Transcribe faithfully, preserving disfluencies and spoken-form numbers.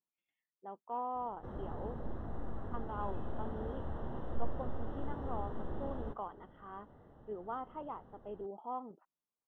แล้วก็เดี๋ยวทางเราตอนนี้รบกวนคุณพี่นั่งรอสักครู่หนึ่งก่อนนะคะหรือว่าถ้าอยากจะไปดูห้อง